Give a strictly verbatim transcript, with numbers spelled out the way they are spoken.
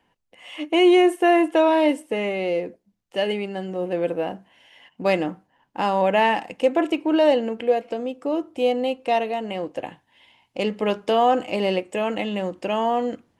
Ella está, estaba este, adivinando de verdad. Bueno, ahora, ¿qué partícula del núcleo atómico tiene carga neutra? ¿El protón, el electrón, el neutrón